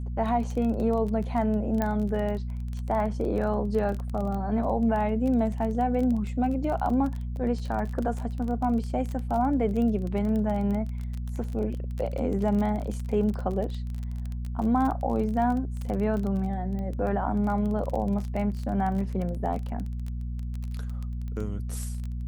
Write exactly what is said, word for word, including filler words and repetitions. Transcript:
İşte her şeyin iyi olduğuna kendini inandır. İşte her şey iyi olacak falan. Hani o verdiğim mesajlar benim hoşuma gidiyor ama böyle şarkıda saçma sapan bir şeyse falan dediğin gibi benim de hani sıfır izleme isteğim kalır. Ama o yüzden seviyordum yani. Böyle anlamlı olması benim için önemli film izlerken. Evet.